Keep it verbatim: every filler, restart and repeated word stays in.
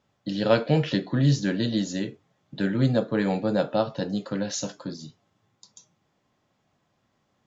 Il y raconte les coulisses de l'Élysée, de Louis-Napoléon Bonaparte à Nicolas Sarkozy.